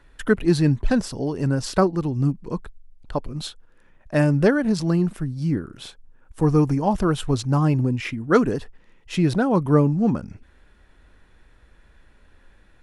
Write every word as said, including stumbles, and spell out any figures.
Script is in pencil in a stout little notebook, tuppence, and there it has lain for years, for though the authoress was nine when she wrote it, she is now a grown woman.